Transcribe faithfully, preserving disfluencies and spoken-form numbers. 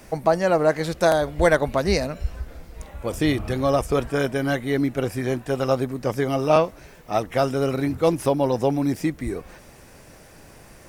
Compañía, la verdad que eso está en buena compañía, ¿no? Pues sí, tengo la suerte de tener aquí a mi presidente de la Diputación al lado, alcalde del Rincón, somos los dos municipios